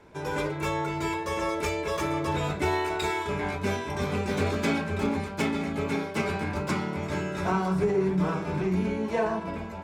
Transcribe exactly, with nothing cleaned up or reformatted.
Ave Maria,